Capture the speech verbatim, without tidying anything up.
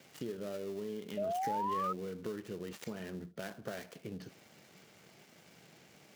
though we in Australia were brutally slammed back, back into